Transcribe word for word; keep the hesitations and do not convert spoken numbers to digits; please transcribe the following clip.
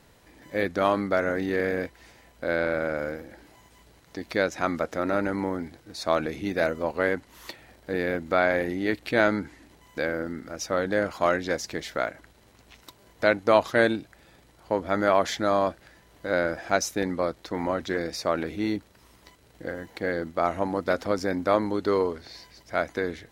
اعدام برای یکی از هموطنانمون صالحی در واقع و یکی هم مسائل خارج از کشور. در داخل خب همه آشنا هستین با توماج صالحی که برها مدت ها زندان بود و تحت